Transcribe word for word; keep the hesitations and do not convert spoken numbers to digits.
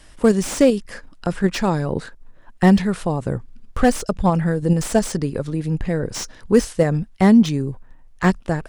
For the sake of her child and her father, press upon her the necessity of leaving Paris with them and you at that